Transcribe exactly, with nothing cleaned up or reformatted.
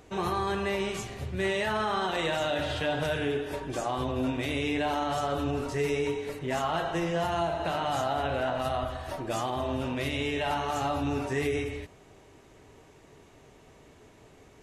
माने मैं आया शहर गाँव मेरा मुझे याद आता रहा, गाँव मेरा मुझे